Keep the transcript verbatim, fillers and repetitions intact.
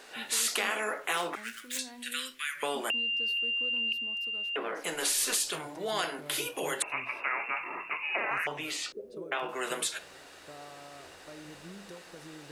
scatter algorithm rolling das voll gut und es macht sogar Spaß. In the System One keyboard. All these algorithms.